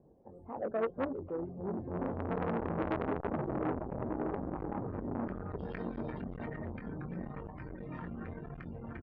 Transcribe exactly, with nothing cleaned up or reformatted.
Have a great week.